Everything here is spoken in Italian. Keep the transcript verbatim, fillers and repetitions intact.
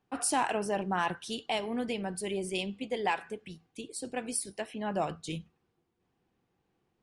La roccia Rosarmarchi è uno dei maggiori esempi dell'arte Pitti sopravvissuta fino ad oggi.